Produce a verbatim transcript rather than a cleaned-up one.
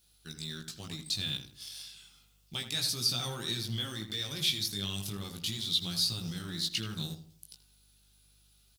in the year twenty ten. My guest this hour is Mary Bailey. She's the author of Jesus, My Son, Mary's Journal.